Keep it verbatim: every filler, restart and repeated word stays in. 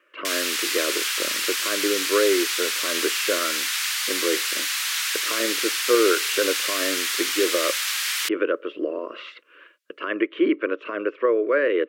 time to gather stones, a time to embrace and a time to shun embracing, a time to search and a time to give up, give it up as lost, a time to keep and a time to throw away, a